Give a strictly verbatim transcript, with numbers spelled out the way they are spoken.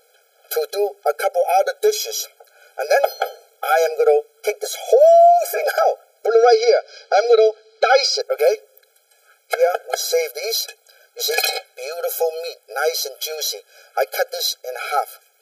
to do a couple other dishes. And then I am going to take this whole thing out. Put it right here. I'm going to dice it, okay? Here, we save these. You see, beautiful meat, nice and juicy. I cut this in half.